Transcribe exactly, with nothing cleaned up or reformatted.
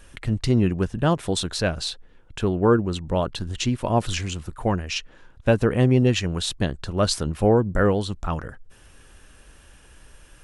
continued with doubtful success, till word was brought to the chief officers of the Cornish that their ammunition was spent to less than four barrels of powder.